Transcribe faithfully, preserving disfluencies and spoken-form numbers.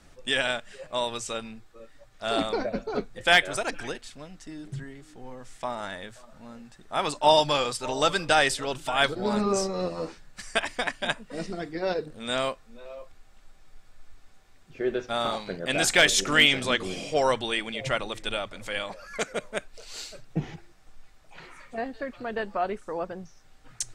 Yeah, all of a sudden. Um, in fact, was that a glitch? One, two, three, four, five. One, two. I was almost at eleven dice. You rolled five ones. That's not good. No. No. Hear this um, and this guy screams like horribly when you try to lift it up and fail. Can I search my dead body for weapons?